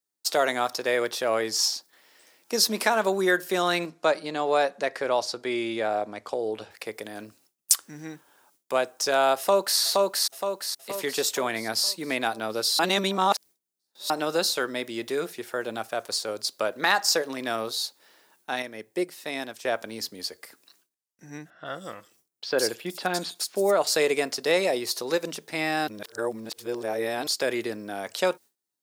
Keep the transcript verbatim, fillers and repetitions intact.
starting off today, which always gives me kind of a weird feeling, but you know what? That could also be uh, my cold kicking in. Mm-hmm. But uh, folks, folks, folks, if you're just joining folks, us, folks. You may not know this. My name is Moss. I know this, or maybe you do if you've heard enough episodes, but Matt certainly knows I am a big fan of Japanese music. Mm-hmm. Oh. I've said it a few times before. I'll say it again today. I used to live in Japan. I studied in uh, Kyoto.